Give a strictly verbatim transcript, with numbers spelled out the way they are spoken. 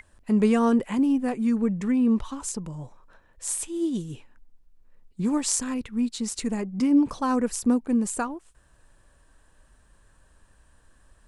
and beyond any that you would dream possible. See! Your sight reaches to that dim cloud of smoke in the south,